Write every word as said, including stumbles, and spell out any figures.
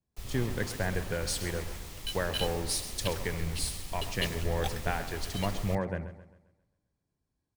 You've expanded the suite of wearables, tokens, off-chain rewards, and badges to much more than